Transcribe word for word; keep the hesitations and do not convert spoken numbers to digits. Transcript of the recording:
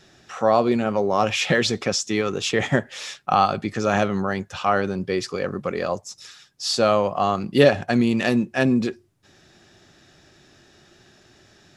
probably gonna have a lot of shares of Castillo this year uh, because I have him ranked higher than basically everybody else. So um, yeah, I mean, and and